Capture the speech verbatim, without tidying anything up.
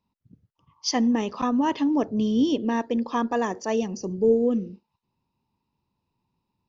ฉันหมายความว่าทั้งหมดนี้มาเป็นความประหลาดใจอย่างสมบูรณ์